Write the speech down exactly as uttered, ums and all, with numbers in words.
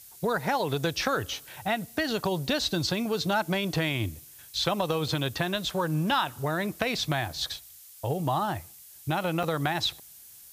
were held at the church and physical distancing was not maintained. Some of those in attendance were not wearing face masks. Oh my, not another mask.